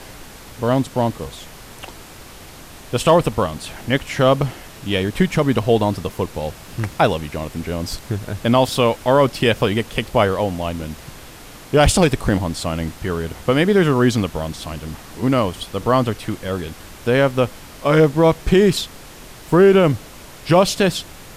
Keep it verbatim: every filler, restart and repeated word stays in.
Browns, Broncos. Let's start with the Browns. Nick Chubb. Yeah, you're too chubby to hold on to the football. I love you, Jonathan Jones. And also, R O T F L, you get kicked by your own lineman. Yeah, I still like the Kareem Hunt signing, period. But maybe there's a reason the Browns signed him. Who knows? The Browns are too arrogant. They have the, I have brought peace, freedom, justice,